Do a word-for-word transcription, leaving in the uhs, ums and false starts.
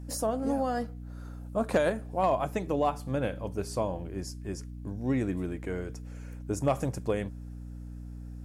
So I don't yeah. know why. Okay, wow, I think the last minute of this song is is really, really good. There's nothing to blame.